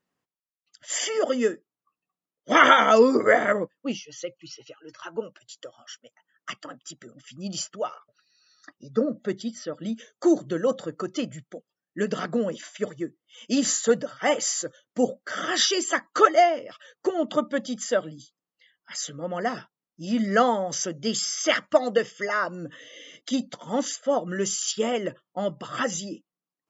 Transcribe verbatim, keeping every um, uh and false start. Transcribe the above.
furieux. Oui, je sais que tu sais faire le dragon, Petite Orange, mais attends un petit peu, on finit l'histoire. Et donc, Petite Sœur Lie court de l'autre côté du pont. Le dragon est furieux. Il se dresse pour cracher sa colère contre Petite Sœur Lie. À ce moment-là, il lance des serpents de flammes qui transforment le ciel en brasier.